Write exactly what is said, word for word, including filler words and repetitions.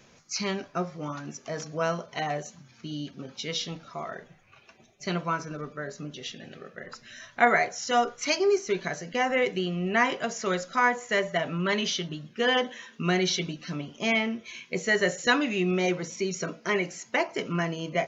Ten of Wands, as well as the Magician card. Ten of Wands in the reverse, Magician in the reverse. All right, so taking these three cards together, the Knight of Swords card says that money should be good. Money should be coming in. It says that some of you may receive some unexpected money that